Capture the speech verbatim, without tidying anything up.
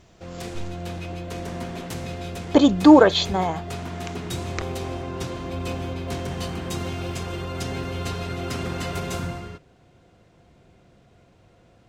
Придурочная!